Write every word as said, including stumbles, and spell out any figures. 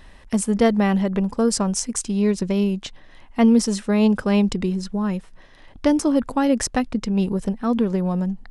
as the dead man had been close on sixty years of age, and Missus Vrain claimed to be his wife, Denzil had quite expected to meet with an elderly woman,